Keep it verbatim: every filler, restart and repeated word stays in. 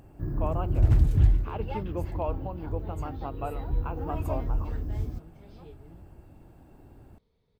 کار نکردم. هر کی میگفت کار کن میگفتم من تنبلم، از من کار نکن.